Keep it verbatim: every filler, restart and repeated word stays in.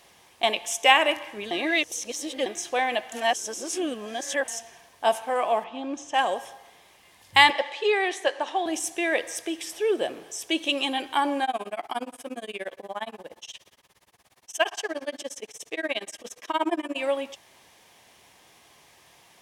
An ecstatic and swearing of her or himself, and appears that the Holy Spirit speaks through them, speaking in an unknown or unfamiliar language. Such a religious experience was common in the early church.